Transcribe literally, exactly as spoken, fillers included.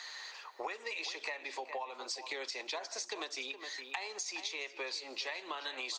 When the issue came before Parliament's Security and Justice Committee, A N C chairperson Jane Munn and his